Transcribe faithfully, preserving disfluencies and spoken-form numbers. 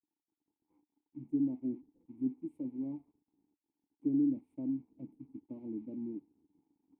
Gennaro veut tout savoir. Quelle est la femme à qui tu parles d'amour?